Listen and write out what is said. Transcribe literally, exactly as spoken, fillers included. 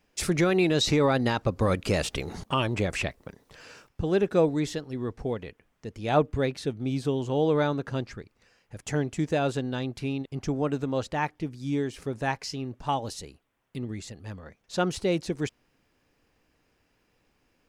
Thanks for joining us here on Napa Broadcasting. I'm Jeff Schechtman. Politico recently reported that the outbreaks of measles all around the country have turned two thousand nineteen into one of the most active years for vaccine policy in recent memory. Some states have